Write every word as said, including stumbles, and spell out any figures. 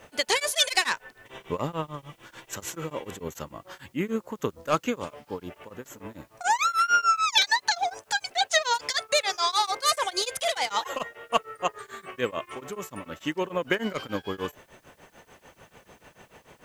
でたやすいんだから。わあ、さすがお嬢様、言うことだけはご立派ですね。うーん、あなた本当に立場分かってるの？お父様に言いつけるわよ。ではお嬢様の日頃の勉学のご様子